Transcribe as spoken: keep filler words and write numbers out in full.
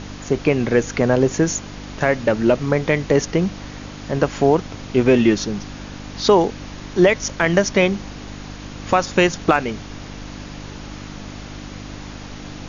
second risk analysis, third development and testing, and the fourth evaluations. So let's understand first phase planning.